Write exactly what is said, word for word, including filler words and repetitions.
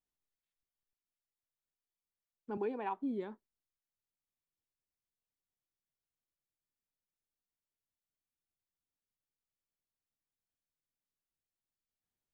Mà bữa giờ mày đọc cái gì vậy?